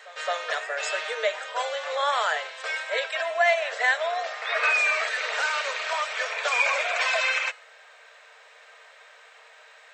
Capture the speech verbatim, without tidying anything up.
phone number so you may call in live. Take it away, panel.